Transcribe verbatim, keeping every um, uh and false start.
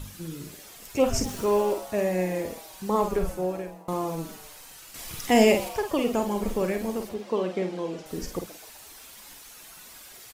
κλασικό ε, μαύρο φόρεμα, ε, τα κολλητά μαύρα φορέματα που κολακεύουν όλες τις κοπές.